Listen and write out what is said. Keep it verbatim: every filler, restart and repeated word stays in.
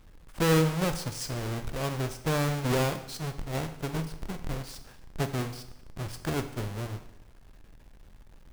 feel necessary to understand the action part and its purpose, because it's good for them.